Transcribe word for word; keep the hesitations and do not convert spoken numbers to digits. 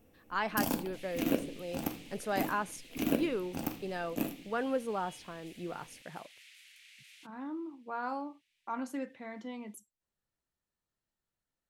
I had to do it very recently, and so I asked you, you know, when was the last time you asked for help? Um, well, honestly, with parenting, it's